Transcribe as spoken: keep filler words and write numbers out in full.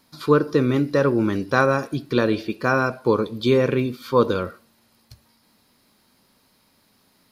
Fuertemente argumentada y clarificada por Jerry Fodor.